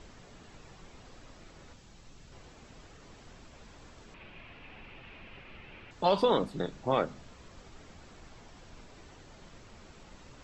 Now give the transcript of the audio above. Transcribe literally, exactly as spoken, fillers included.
あ、そうなんですね。はい。